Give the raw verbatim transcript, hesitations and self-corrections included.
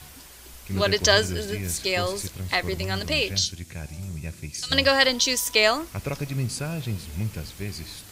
what it does is it scales everything on the page. So I'm going to go ahead and choose scale.